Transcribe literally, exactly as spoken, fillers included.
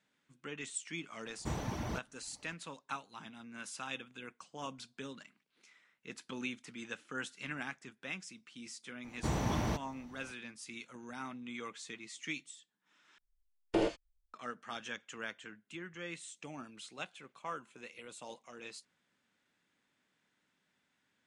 A British street artist left a stencil outline on the side of their club's building. It's believed to be the first interactive Banksy piece during his month-long residency around New York City streets. Art project director Deirdre Storms left her card for the aerosol artist